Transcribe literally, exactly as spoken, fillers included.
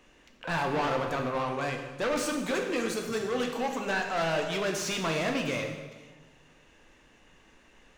Ah, water went down the wrong way. There was some good news, something really cool from that uh, U N C Miami game.